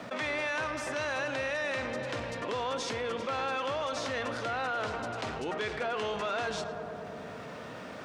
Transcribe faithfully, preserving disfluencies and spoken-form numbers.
ובקרוב